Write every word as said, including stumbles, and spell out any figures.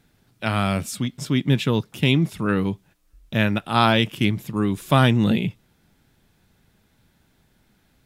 uh, Sweet Sweet Mitchell came through, and I came through finally.